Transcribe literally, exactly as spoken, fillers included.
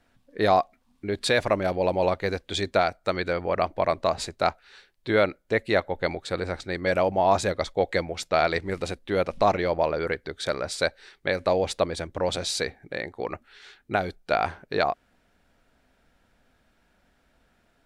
Ja nyt C-Framin avulla me ollaan kehitetty sitä, että miten me voidaan parantaa sitä työn tekijäkokemuksen lisäksi niin meidän omaa asiakaskokemusta, eli miltä se työtä tarjoavalle yritykselle se meiltä ostamisen prosessi niin kuin näyttää. Ja